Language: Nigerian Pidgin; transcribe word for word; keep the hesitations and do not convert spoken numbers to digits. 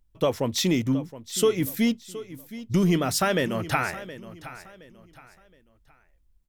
from Chinedu, so e fit do him assignment on time.